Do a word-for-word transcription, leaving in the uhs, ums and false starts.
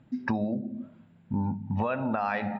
two one nine